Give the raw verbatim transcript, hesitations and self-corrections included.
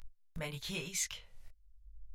Manikæisk